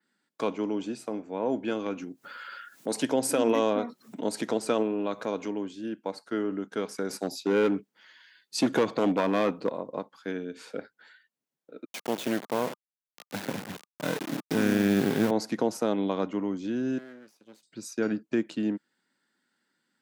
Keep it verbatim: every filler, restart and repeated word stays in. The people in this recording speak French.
Cardiologie, ça me va, ou bien radio. En ce qui concerne la, D'accord. en ce qui concerne la cardiologie, parce que le cœur, c'est essentiel. Si le cœur tombe malade, a- après, tu continues pas. Et, et en ce qui concerne la radiologie, c'est une spécialité qui